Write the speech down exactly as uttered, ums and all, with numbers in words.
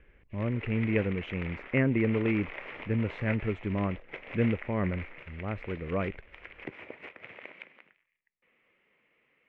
On came the other machines, Andy in the lead, then the Santos Dumont, then the Farman, and lastly the Wright.